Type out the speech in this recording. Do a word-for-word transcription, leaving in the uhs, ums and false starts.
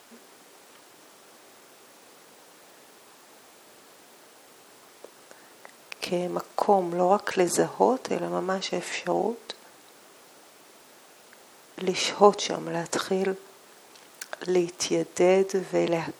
כמקום לא רק לזהות, אלא ממש האפשרות לשהות שם, להתחיל להתיידד ולהכיר